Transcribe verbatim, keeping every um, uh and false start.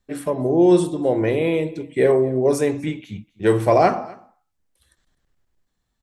famoso do momento, que é o Ozempic. Já ouviu falar?